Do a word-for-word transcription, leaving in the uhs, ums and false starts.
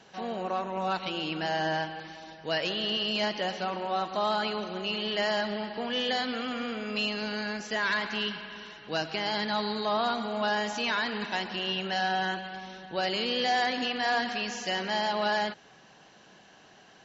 غفورا رحيما وإن يتفرقا يغن الله كلا من سعته وكان الله واسعا حكيما ولله ما في السماوات